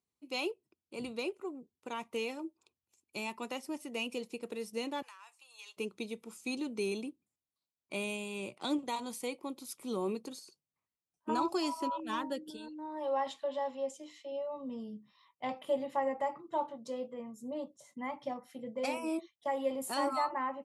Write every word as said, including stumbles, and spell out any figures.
Vem ele vem para o para a Terra, eh, acontece um acidente, ele fica preso dentro da nave e ele tem que pedir para o filho dele, eh, andar não sei quantos quilômetros, não conhecendo nada aqui. Ah, eu acho que eu já vi esse filme. É que ele faz até com o próprio Jaden Smith, né, que é o filho dele, É. que aí ele sai da Aham. nave